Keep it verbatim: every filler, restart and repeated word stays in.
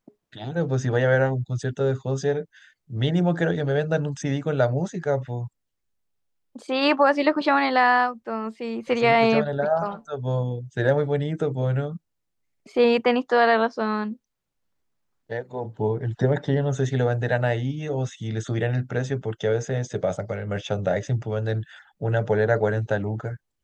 Claro, pues si vaya a ver a un concierto de Hozier, mínimo quiero que me vendan un C D con la música, pues. Sí, pues así lo escuchamos en el auto, sí, Así lo sería escuchaba en el épico. auto, pues. Sería muy bonito, pues, ¿no? Sí, tenéis toda la razón. Eco, po. El tema es que yo no sé si lo venderán ahí o si le subirán el precio porque a veces se pasan con el merchandising, pues venden una polera a cuarenta lucas.